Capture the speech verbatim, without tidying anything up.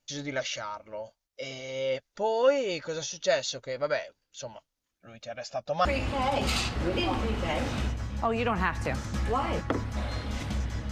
deciso di lasciarlo. E poi cosa è successo? Che vabbè, insomma, lui ti ha arrestato male. Oh, you don't have to. Why?